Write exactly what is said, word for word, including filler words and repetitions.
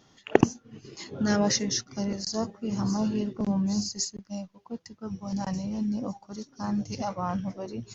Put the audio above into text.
nabashishikariza kwiha amahirwe mu minsi isigaye kuko Tigo Bonane yo ni ukuri kandi abantu bari